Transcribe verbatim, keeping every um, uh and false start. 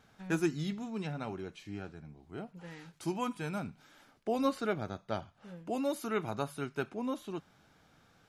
그래서 음. 이 부분이 하나 우리가 주의해야 되는 거고요. 네. 두 번째는 보너스를 받았다. 음. 보너스를 받았을 때 보너스로